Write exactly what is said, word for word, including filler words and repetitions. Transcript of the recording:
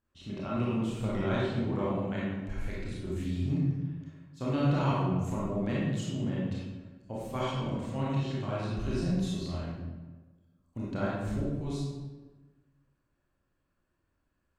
nicht mit anderen zu vergleichen oder um ein perfektes Bewegen, sondern darum, von Moment zu Moment auf wache und freundliche Weise präsent zu sein und deinen Fokus